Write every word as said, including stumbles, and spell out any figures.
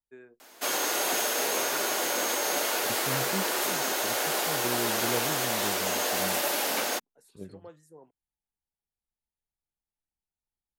C'est un peu ça, c'est un peu ça de, de la vision des gens, pour moi. Ah, Selon ma vision à moi.